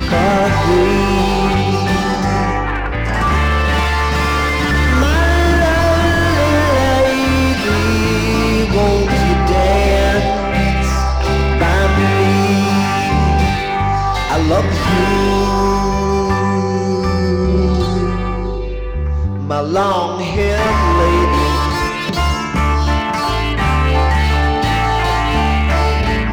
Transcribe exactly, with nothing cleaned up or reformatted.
My long-haired lady.